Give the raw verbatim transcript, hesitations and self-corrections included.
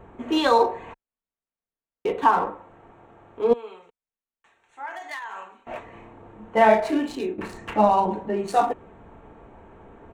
feel your tongue. Mm. Further down, there are two tubes called the esophagus.